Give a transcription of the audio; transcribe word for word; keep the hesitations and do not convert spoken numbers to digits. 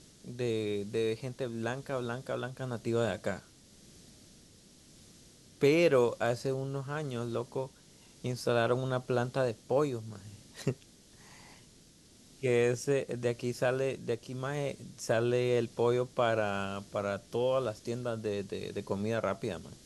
de, de gente blanca, blanca, blanca nativa de acá. Pero hace unos años, loco, instalaron una planta de pollos, maje. Que ese, de aquí sale, de aquí maje, sale el pollo para, para todas las tiendas de, de, de comida rápida, man.